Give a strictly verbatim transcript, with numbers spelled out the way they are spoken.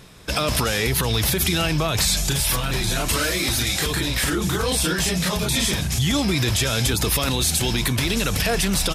Après for only fifty-nine bucks. This Friday's Après is the Kokanee Crew Girl Surgeon Competition. You'll be the judge as the finalists will be competing in a pageant style.